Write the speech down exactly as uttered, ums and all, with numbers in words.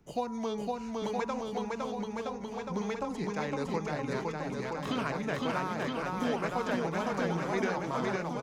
คนมึงคนมึงมึงไม่ต้องมึงไม่ต้องมึงไม่ต้องมึงไม่ต้องมึงไม่ต้องเสียใจเลยคนใดเลยคนใดเลยคือหายที่ไหนก็ได้พูดไม่เข้าใจผมไม่เข้าใจมึงไม่เดินออกมาไม่เดินออกมา